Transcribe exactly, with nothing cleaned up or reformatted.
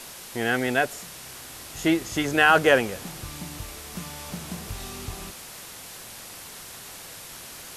You know, I mean, that's, she, she's now getting it.